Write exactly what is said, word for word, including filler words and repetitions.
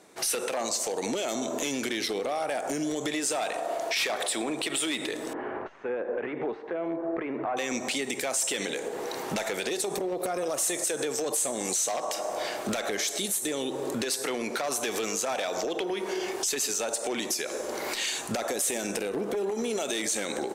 Să transformăm îngrijorarea în mobilizare și acțiuni chibzuite. Să ripostăm prin a le împiedica schemele. Dacă vedeți o provocare la secția de vot sau în sat, dacă știți de, despre un caz de vânzare a votului, sesizați poliția. Dacă se întrerupe lumina, de exemplu,